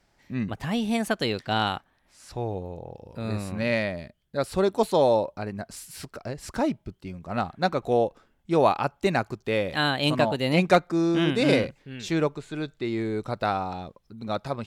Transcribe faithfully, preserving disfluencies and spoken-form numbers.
うんまあ、大変さというかそうですね、うん、だからそれこそあれな ス, カえスカイプっていうんかな、なんかこう要は会ってなくてあ遠隔でね遠隔で収録するっていう方が多分